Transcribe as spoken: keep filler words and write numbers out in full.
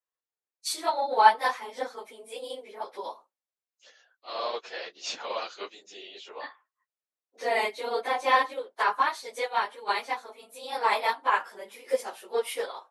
其实我玩的还是和平精英比较多。OK， 你喜欢玩和平精英是吧？对，就大家就打发时间吧，就玩一下和平精英，来两把可能就一个小时过去了。